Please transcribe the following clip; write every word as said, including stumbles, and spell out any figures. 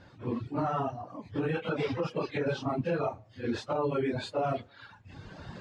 un proyecto de impuesto que desmantela el estado de bienestar